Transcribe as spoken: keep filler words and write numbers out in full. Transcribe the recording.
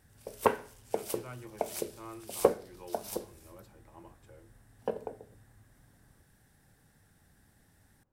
點解要去田山大嶼路揾個朋友一齊打麻將？